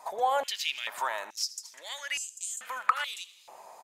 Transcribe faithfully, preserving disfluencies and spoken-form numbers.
Quantity, my friends. Quality and variety.